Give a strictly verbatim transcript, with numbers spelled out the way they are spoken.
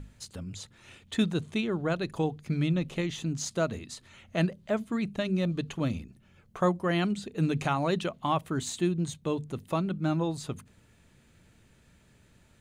systems to the theoretical communication studies and everything in between. Programs in the college offer students both the fundamentals of